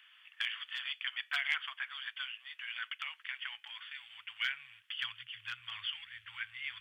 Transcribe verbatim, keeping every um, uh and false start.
Je vous dirais que mes parents sont allés aux États-Unis deux ans plus tard, puis quand ils ont passé aux douanes, puis qu'ils ont dit qu'ils venaient de Mansour, les douaniers ont